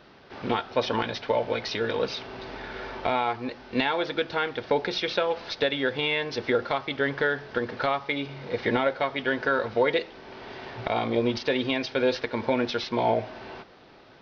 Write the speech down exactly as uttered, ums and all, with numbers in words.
plus or minus twelve like Serialist. Uh, now is a good time to focus yourself, steady your hands. If you're a coffee drinker, drink a coffee. If you're not a coffee drinker, avoid it. Um, you'll need steady hands for this. The components are small.